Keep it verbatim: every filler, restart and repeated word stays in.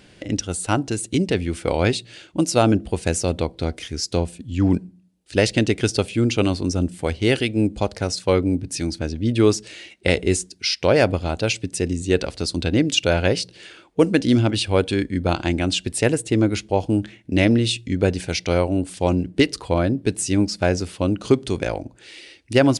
interessantes Interview für euch, und zwar mit Professor Doktor Christoph Jun. Vielleicht kennt ihr Christoph Jun schon aus unseren vorherigen Podcast-Folgen bzw. Videos. Er ist Steuerberater, spezialisiert auf das Unternehmenssteuerrecht, und mit ihm habe ich heute über ein ganz spezielles Thema gesprochen, nämlich über die Versteuerung von Bitcoin bzw. von Kryptowährung. Wir haben uns